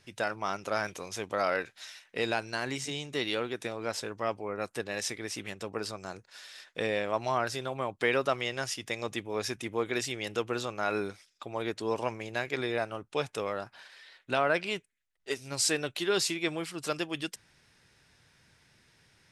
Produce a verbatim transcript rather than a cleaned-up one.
citar mantras entonces para ver el análisis interior que tengo que hacer para poder tener ese crecimiento personal. Eh, vamos a ver si no me opero también, así tengo tipo ese tipo de crecimiento personal como el que tuvo Romina que le ganó el puesto, ¿verdad? La verdad que, eh, no sé, no quiero decir que es muy frustrante, pues yo